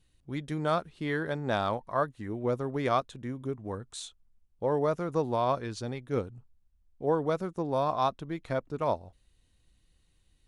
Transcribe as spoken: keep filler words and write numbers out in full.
We do not here and now argue whether we ought to do good works, or whether the law is any good, or whether the law ought to be kept at all.